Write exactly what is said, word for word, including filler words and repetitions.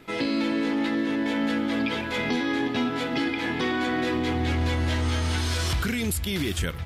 Крымский вечер.